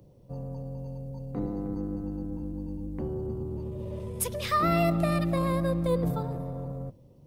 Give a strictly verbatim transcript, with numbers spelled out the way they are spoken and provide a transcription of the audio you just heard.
Take me higher than I've ever been before.